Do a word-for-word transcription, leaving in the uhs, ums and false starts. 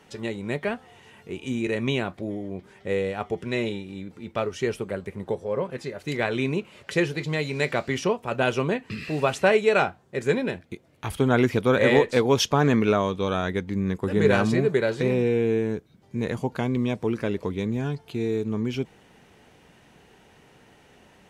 σε μια γυναίκα, η ηρεμία που ε, αποπνέει η, η παρουσία στον καλλιτεχνικό χώρο. Έτσι, αυτή η γαλήνη. Ξέρεις ότι έχεις μια γυναίκα πίσω, φαντάζομαι, που βαστάει γερά. Έτσι δεν είναι? Αυτό είναι αλήθεια τώρα. Εγώ, εγώ σπάνια μιλάω τώρα για την οικογένειά δεν πειράζει, μου. Δεν πειράζει. Ε, ναι, έχω κάνει μια πολύ καλή οικογένεια και νομίζω